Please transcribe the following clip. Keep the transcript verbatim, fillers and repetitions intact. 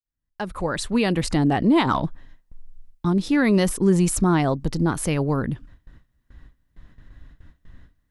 Of course, we understand that now. On hearing this, Lizzie smiled but did not say a word.